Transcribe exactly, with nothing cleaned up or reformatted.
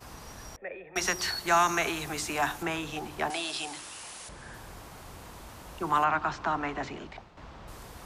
Me ihmiset jaamme ihmisiä meihin ja niihin. Jumala rakastaa meitä silti.